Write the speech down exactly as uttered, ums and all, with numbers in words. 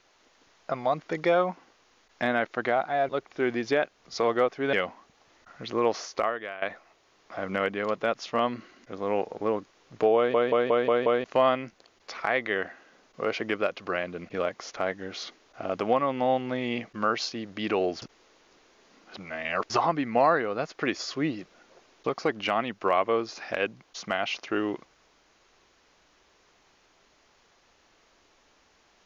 a month ago, and I forgot I hadn't looked through these yet, so I'll go through them. There's a little star guy. I have no idea what that's from. There's a little a little boy, boy, boy, boy, boy. Fun tiger. Oh, I should give that to Brandon. He likes tigers. Uh, the one and only Mercy Beetles. Zombie Mario. That's pretty sweet. Looks like Johnny Bravo's head smashed through.